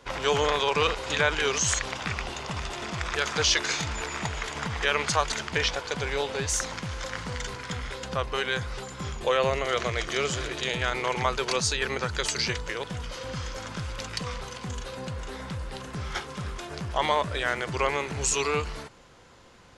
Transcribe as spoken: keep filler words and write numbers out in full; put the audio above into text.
yoluna doğru ilerliyoruz. Yaklaşık yarım saat kırk beş dakikadır yoldayız. Tabi böyle oyalana oyalana gidiyoruz. Yani normalde burası yirmi dakika sürecek bir yol. Ama yani buranın huzuru